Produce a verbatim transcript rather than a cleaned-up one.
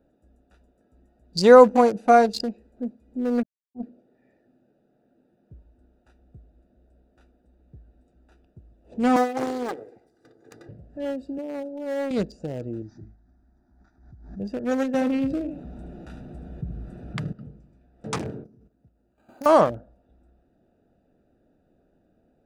zero point five six millimeters. No way! There's no way it's that easy. Is it really that easy? Huh.